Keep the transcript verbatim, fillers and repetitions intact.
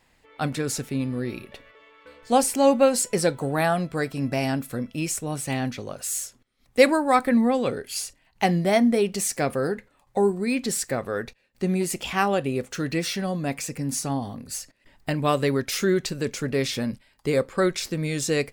I'm Josephine Reed. Los Lobos is a groundbreaking band from East Los Angeles. They were rock and rollers, and then they discovered or rediscovered the musicality of traditional Mexican songs. And while they were true to the tradition, they approached the music